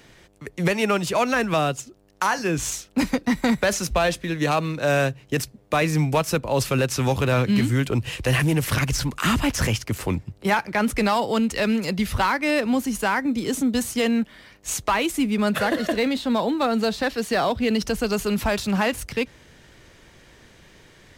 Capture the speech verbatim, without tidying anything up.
wenn ihr noch nicht online wart, alles. Bestes Beispiel, wir haben äh, jetzt bei diesem WhatsApp-Ausfall letzte Woche da mhm. gewühlt und dann haben wir eine Frage zum Arbeitsrecht gefunden. Ja, ganz genau. Und ähm, die Frage, muss ich sagen, die ist ein bisschen spicy, wie man sagt. Ich drehe mich schon mal um, weil unser Chef ist ja auch hier, nicht, dass er das in den falschen Hals kriegt.